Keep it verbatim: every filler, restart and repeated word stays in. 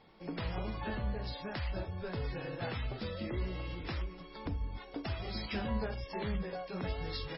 Ich kann das Ziel mit uns nicht mehr